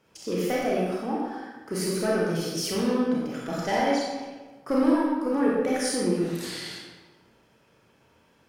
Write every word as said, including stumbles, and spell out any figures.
qui est faite à l'écran, que ce soit dans des fictions, dans des reportages. Comment, comment le percevez-vous ?